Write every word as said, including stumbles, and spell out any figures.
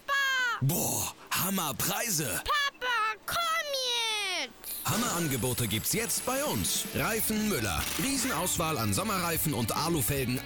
Boah, Hammerpreise! Papa, komm jetzt! Hammerangebote gibt's jetzt bei uns. Reifen Müller. Riesenauswahl an Sommerreifen und Alufelgen